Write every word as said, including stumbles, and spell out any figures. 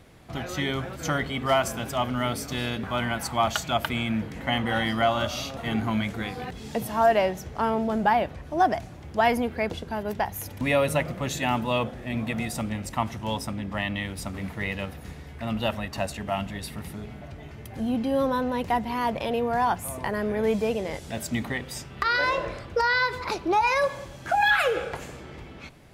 Or two, turkey breast that's oven roasted, butternut squash stuffing, cranberry relish, and homemade gravy. It's holidays on one bite. I love it. Why is New Crepe Chicago's best? We always like to push the envelope and give you something that's comfortable, something brand new, something creative, and then definitely test your boundaries for food. You do them unlike I've had anywhere else, and I'm really digging it. That's New Crepes. I love New Crepes!